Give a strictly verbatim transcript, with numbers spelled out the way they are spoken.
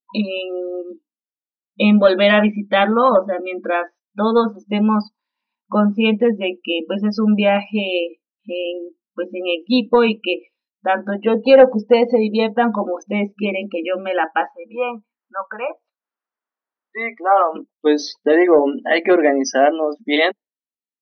en, en volver a visitarlo, o sea, mientras todos estemos conscientes de que pues es un viaje en, pues en equipo y que tanto yo quiero que ustedes se diviertan como ustedes quieren que yo me la pase bien, ¿no crees? Sí, claro, pues te digo, hay que organizarnos bien